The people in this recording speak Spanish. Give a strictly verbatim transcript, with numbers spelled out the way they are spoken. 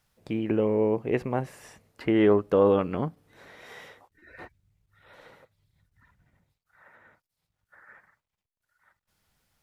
tranquilo, es más chill todo, ¿no?